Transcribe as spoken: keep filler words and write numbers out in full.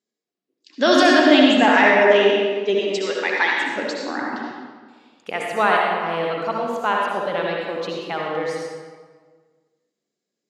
Those are the things that I really dig into with my clients and coach them around. Guess what? I have a couple spots open on my coaching calendars